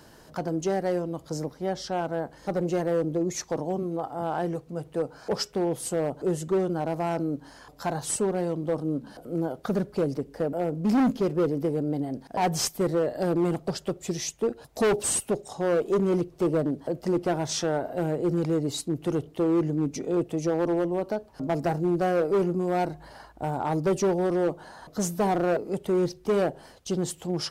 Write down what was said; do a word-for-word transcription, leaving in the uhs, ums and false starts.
Кадамжай району, Кызылкыя шаары, Кадамжай районунда Үч Коргон айыл өкмөтү, Ошто болсо Өзгөн, Араван, Кара Суу райондорун кыдырып келдик. Билим кербери деген менен адистер мени коштоп жүрүштү. Коопсуздук энелик деген тилекке каршы энелерибиздин түрөттө өлүмү өтө жогору болуп атат. Балдардын да өлүмү бар, алда жогору. Кыздар өтө эрте жыныс турмуш